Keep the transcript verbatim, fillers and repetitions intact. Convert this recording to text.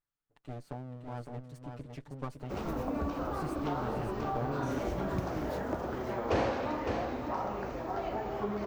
Porque são umas letras que criticam bastante o sistema, né?